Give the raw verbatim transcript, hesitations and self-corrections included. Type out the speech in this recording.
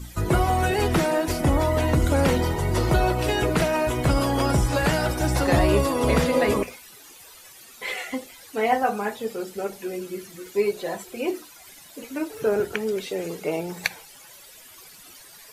Guys, I feel like my other mattress was not doing this buffet justice. It looks so, let me show you guys.